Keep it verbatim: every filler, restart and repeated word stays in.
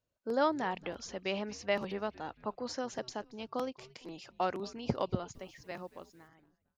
Leonardo se během svého života pokusil sepsat několik knih o různých oblastech svého poznání.